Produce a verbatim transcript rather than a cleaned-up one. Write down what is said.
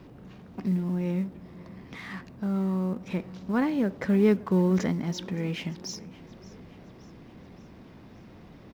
No way. Oh, okay. What are your career goals and aspirations?